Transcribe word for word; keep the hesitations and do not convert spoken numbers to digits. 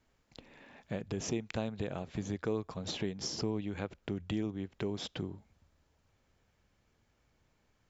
At the same time, there are physical constraints, so you have to deal with those too.